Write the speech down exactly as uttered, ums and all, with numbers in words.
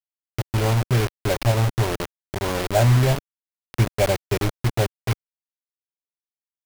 se desplazaron por Groenlandia sin características